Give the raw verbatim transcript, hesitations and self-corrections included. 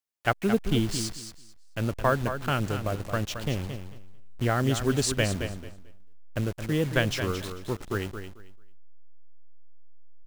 After the peace and the pardon of Condé by the French king, the armies were disbanded, and the three adventurers were free.